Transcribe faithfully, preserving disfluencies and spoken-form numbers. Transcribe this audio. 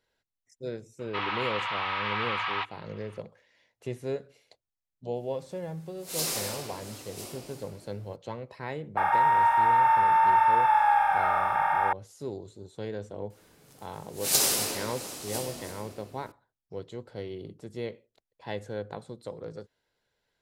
是是，里面有床，里面有厨房这种。其实我我虽然不是说想要完全是这种生活状态，but then 我希望可能以后，呃，我四五十岁的时候，啊、我我想要只要我想要的话，我就可以直接开车到处走的这。